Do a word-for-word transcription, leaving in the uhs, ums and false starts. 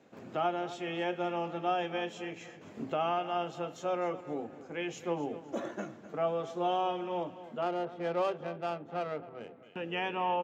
Danas je jedan od najvećih dana za crkvu Hristovu, pravoslavnu. Danas je rođendan crkve. Njeno